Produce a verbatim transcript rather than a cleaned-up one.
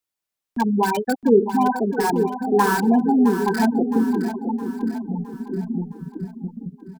ทำไว้ก็คือแค่เป็นการล้างไม่ให้มีพลาสติก